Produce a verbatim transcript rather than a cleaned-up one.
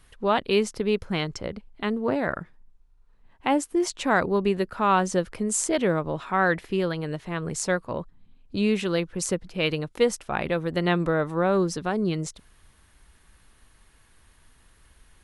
what is to be planted and where. As this chart will be the cause of considerable hard feeling in the family circle, usually precipitating a fistfight over the number of rows of onions